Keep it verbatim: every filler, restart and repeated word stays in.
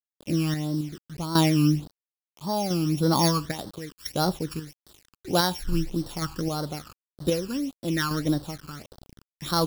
and buying homes and all of that great stuff, which is last week we talked a lot about building, and now we're going to talk about how